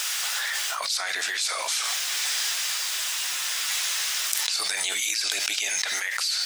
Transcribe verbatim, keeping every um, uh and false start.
outside of yourself. So then you easily begin to mix